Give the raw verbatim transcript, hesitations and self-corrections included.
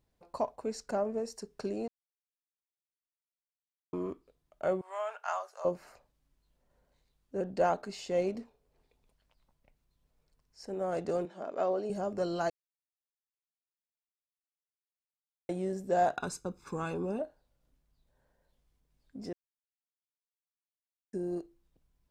cut crease canvas to clean. Um, I run out of the darker shade, so now I don't have, I only have the light. I use that as a primer just to